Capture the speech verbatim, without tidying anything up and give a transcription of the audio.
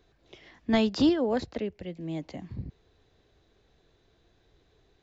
найди острые предметы